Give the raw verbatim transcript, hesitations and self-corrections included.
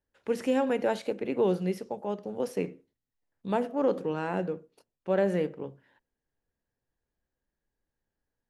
Por isso que realmente eu acho que é perigoso, nisso eu concordo com você. Mas por outro lado, por exemplo,